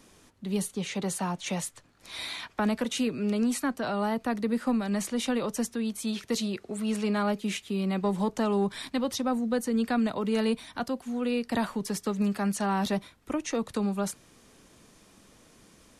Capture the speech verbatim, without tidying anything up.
dvě stě šedesát šest. Pane Krči, není snad léta, kdybychom neslyšeli o cestujících, kteří uvízli na letišti nebo v hotelu, nebo třeba vůbec nikam neodjeli, a to kvůli krachu cestovní kanceláře. Proč k tomu vlastně?